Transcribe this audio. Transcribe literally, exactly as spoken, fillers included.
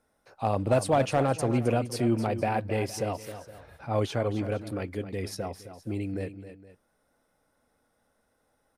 Um, but that's why I try not to leave it up to my bad day self. I always try to leave it up to my good day self, meaning that